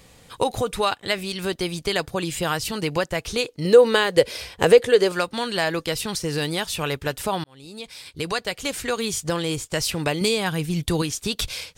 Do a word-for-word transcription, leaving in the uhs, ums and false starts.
Au Crotoy, la ville veut éviter la prolifération des boîtes à clés nomades. Avec le développement de la location saisonnière sur les plateformes en ligne, les boîtes à clés fleurissent dans les stations balnéaires et villes touristiques.